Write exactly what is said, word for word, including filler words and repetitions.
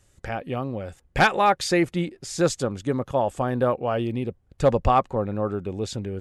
Pat Young with Patlock Safety Systems. Give him a call. Find out why you need a tub of popcorn in order to listen to